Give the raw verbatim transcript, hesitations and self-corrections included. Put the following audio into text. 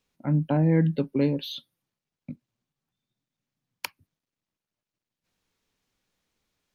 and tired the players.